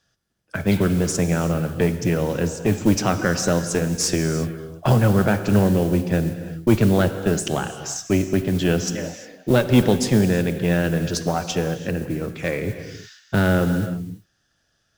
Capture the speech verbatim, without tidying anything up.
I think we're missing out on a big deal is if we talk ourselves into, oh no, we're back to normal, we can we can let this lapse. We we can just yeah. let people tune in again and just watch it and it'll be okay. Um,